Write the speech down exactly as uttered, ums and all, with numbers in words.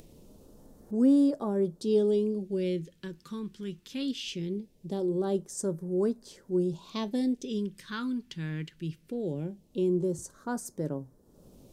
We are dealing with a complication the likes of which we haven't encountered before in this hospital.